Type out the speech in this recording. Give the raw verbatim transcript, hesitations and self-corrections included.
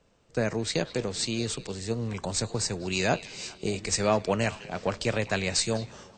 de Rusia, pero sí su posición en el Consejo de Seguridad, eh, que se va a oponer a cualquier retaliación